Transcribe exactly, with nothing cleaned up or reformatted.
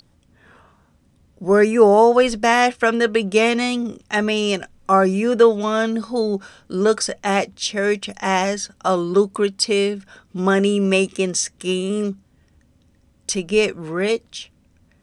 Were you always bad from the beginning? I mean, are you the one who looks at church as a lucrative money-making scheme to get rich?